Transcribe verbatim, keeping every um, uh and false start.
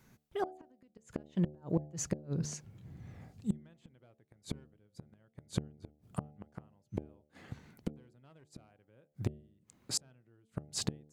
you know, let's have a good discussion about where this goes. You mentioned about the conservatives and their concerns on McConnell's bill, but there's another side of it. The senators from states